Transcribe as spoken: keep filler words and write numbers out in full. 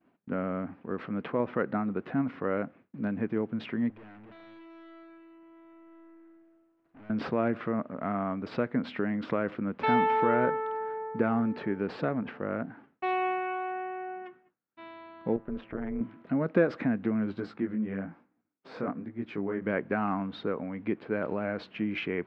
uh, or from the twelfth fret down to the tenth fret, and then hit the open string again. And slide from um, the second string, slide from the tenth fret down to the seventh fret. Open string. And what that's kind of doing is just giving you something to get your way back down, so that when we get to that last G shape,